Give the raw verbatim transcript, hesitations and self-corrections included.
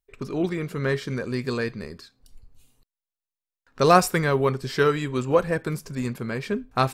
with all the information that legal aid needs. The last thing I wanted to show you was what happens to the information after